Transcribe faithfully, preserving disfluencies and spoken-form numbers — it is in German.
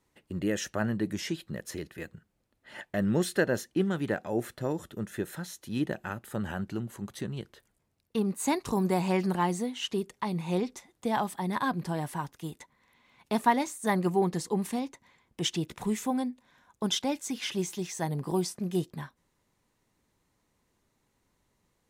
in der spannende Geschichten erzählt werden. Ein Muster, das immer wieder auftaucht und für fast jede Art von Handlung funktioniert. Im Zentrum der Heldenreise steht ein Held, der auf eine Abenteuerfahrt geht. Er verlässt sein gewohntes Umfeld, besteht Prüfungen und stellt sich schließlich seinem größten Gegner.